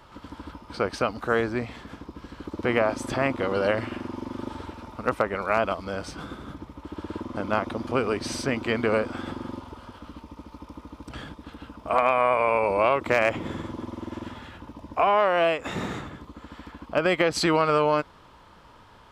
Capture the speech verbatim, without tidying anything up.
Looks like something crazy. Big ass tank over there. Wonder if I can ride on this and not completely sink into it. Oh, okay. Alright. I think I see one of the ones.